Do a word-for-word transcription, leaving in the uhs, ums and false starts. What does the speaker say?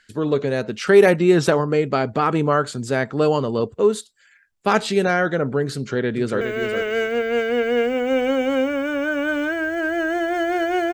We're looking at the trade ideas that were made by Bobby Marks and Zach Lowe on the Low Post. Facci and I are going to bring some trade ideas. Our ideas are